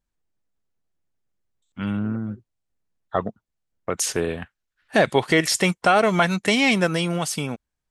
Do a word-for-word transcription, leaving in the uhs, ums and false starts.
Hum, algum- pode ser. É, porque eles tentaram, mas não tem ainda nenhum assim.